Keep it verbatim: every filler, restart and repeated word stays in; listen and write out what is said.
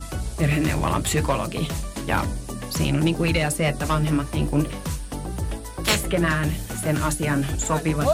perheneuvolan psykologi. Ja siinä on niin kuin idea se, että vanhemmat niin kuin keskenään sen asian sopivat